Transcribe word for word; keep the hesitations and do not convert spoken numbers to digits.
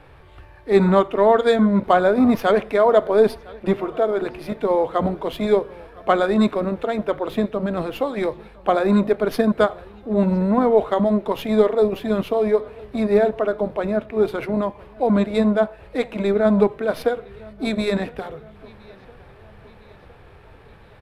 En otro orden, Palladini, sabés que ahora podés disfrutar del exquisito jamón cocido Palladini con un treinta por ciento menos de sodio. Palladini te presenta un nuevo jamón cocido reducido en sodio, ideal para acompañar tu desayuno o merienda, equilibrando placer y bienestar.